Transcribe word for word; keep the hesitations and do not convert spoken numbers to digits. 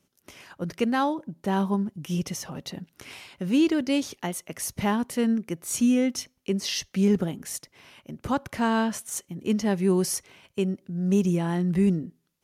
Und genau darum geht es heute. Wie du dich als Expertin gezielt ins Spiel bringst. In Podcasts, in Interviews, in medialen Bühnen.